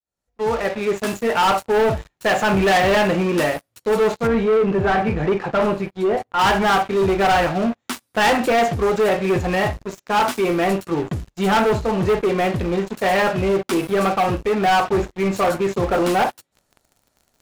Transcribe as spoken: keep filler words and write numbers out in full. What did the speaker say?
तो एप्लीकेशन से आपको पैसा मिला है या नहीं मिला है। तो दोस्तों ये इंतजार की घड़ी खत्म हो चुकी है। आज मैं आपके लिए लेकर आया हूँ प्राइम कैश प्रो जो एप्लीकेशन है उसका पेमेंट प्रूफ। जी हाँ दोस्तों, मुझे पेमेंट मिल चुका है अपने पेटीएम अकाउंट पे। मैं आपको स्क्रीनशॉट भी शो करूंगा।